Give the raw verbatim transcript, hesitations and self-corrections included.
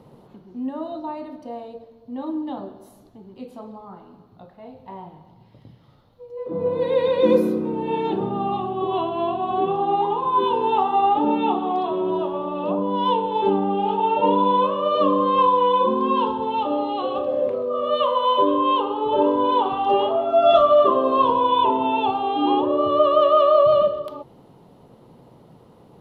Mm-hmm. No light of day, no notes. Mm-hmm. It's a line, okay? Add.